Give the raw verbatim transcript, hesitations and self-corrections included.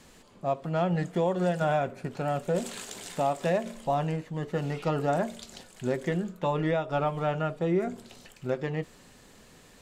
अपना निचोड़ लेना है अच्छी तरह से ताकि पानी इसमें से निकल जाए, लेकिन तौलिया गर्म रहना चाहिए। लेकिन